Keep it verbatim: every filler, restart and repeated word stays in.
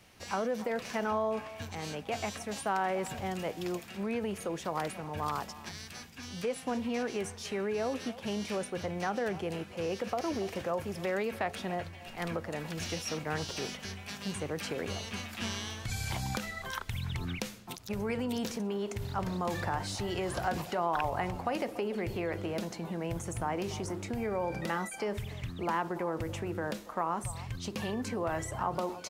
out of their kennel and they get exercise and that you really socialize them a lot. This one here is Cheerio. He came to us with another guinea pig about a week ago. He's very affectionate, and look at him, he's just so darn cute. Consider Cheerio. You really need to meet a Mocha. She is a doll and quite a favorite here at the Edmonton Humane Society. She's a two-year-old Mastiff Labrador Retriever cross. She came to us about